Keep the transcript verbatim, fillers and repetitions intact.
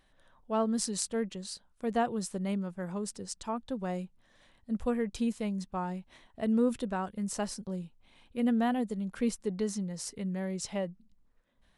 while Missus Sturgis, for that was the name of her hostess, talked away, and put her tea things by, and moved about incessantly, in a manner that increased the dizziness in Mary's head.